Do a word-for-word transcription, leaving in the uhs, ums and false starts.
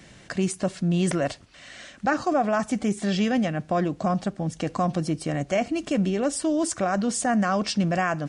Christoph Miesler. Bachova vlastite istraživanja na polju kontrapunske kompozicione tehnike bila su u skladu sa naučnim radom